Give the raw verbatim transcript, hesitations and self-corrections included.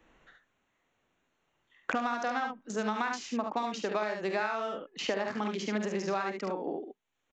כלומר, אתה אומר, זה ממש מקום שבו האתגר של איך מרגישים את זה ויזואלית הוא